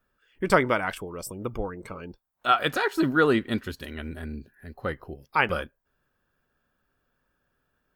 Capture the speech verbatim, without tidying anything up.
You're talking about actual wrestling, the boring kind. Uh, it's actually really interesting and, and, and quite cool. I know. But